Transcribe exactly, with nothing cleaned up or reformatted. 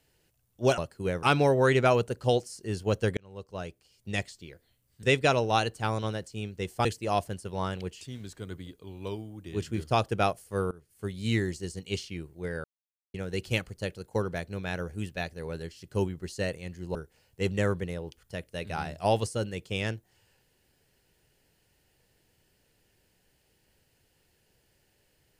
What whoever I'm more worried about with the Colts is what they're going to look like next year. They've got a lot of talent on that team. They fixed the offensive line, which team is going to be loaded, which we've talked about for, for years is an issue where, you know, they can't protect the quarterback no matter who's back there, whether it's Jacoby Brissett, Andrew Luck. They've never been able to protect that guy. Mm-hmm. All of a sudden they can.